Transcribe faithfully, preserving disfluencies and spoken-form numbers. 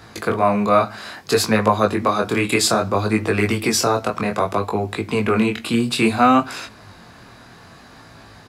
करवाऊंगा, जिसने बहुत ही बहादुरी के साथ, बहुत ही दलेरी के साथ अपने पापा को किडनी डोनेट की। जी हाँ,